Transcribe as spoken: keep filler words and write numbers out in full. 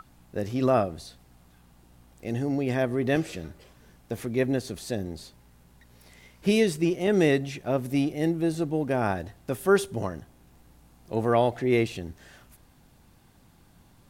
that he loves, in whom we have redemption, the forgiveness of sins. He is the image of the invisible God, the firstborn over all creation.